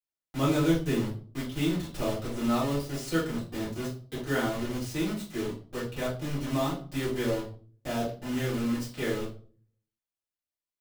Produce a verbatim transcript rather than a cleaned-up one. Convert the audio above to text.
Among other things, we came to talk of the Nautilus's circumstances aground in the same strait where Captain Dumont d'Urville had nearly miscarried.